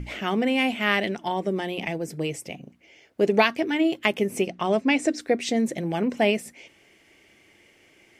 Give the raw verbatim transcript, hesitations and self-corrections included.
how many I had and all the money I was wasting. With Rocket Money, I can see all of my subscriptions in one place